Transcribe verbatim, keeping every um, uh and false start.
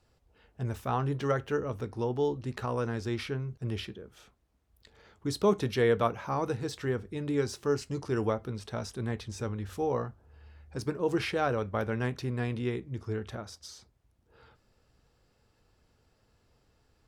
and the founding director of the Global Decolonization Initiative. We spoke to Jay about how the history of India's first nuclear weapons test in nineteen seventy-four has been overshadowed by their nineteen ninety-eight nuclear tests.